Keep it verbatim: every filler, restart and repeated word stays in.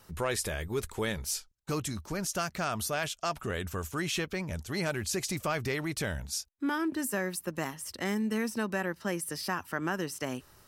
Price tag with Quince. Go to quince.com slash upgrade for free shipping and three sixty-five day returns. Mom deserves the best, and there's no better place to shop for Mother's Day